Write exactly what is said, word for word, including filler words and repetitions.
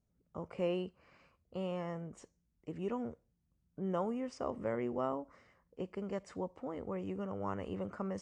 okay? And if you don't know yourself very well, it can get to a point where you're going to want to even commit